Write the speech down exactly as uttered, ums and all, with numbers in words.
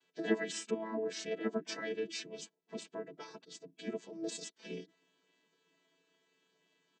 At every store where she had ever traded, she was whispered about as the beautiful Missus Pig.